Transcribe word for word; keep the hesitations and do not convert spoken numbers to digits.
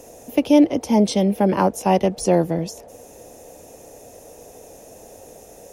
significant attention from outside observers.